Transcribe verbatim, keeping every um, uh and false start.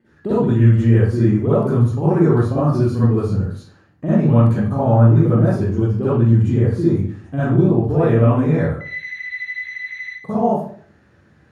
W G F C welcomes audio responses from listeners. Anyone can call and leave a message with W G F C, and we'll play it on the air. Call